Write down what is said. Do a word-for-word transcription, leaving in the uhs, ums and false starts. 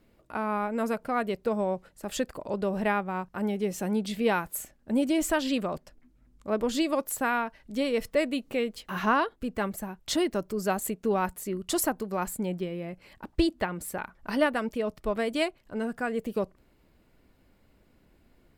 a na základe toho sa všetko odohráva a nedieje sa nič viac. Nedieje sa život. Lebo život sa deje vtedy, keď, aha, pýtam sa, čo je to tu za situáciu, čo sa tu vlastne deje. A pýtam sa a hľadám tie odpovede a na základe tých odpovede